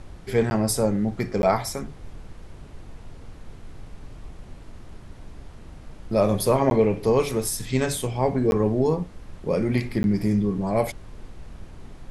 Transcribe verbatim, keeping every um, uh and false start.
فينها مثلا ممكن تبقى احسن؟ لا انا بصراحة ما جربتهاش، بس في ناس صحابي جربوها وقالوا لي الكلمتين دول، معرفش.